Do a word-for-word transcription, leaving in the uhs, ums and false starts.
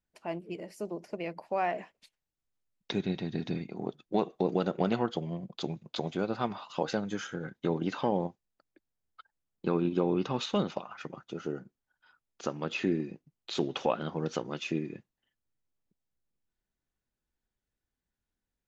团体的速度特别快呀。对对对对对，我我我我的我那会儿总总总觉得他们好像就是有一套有一有一套算法是吧？就是怎么去组团或者怎么去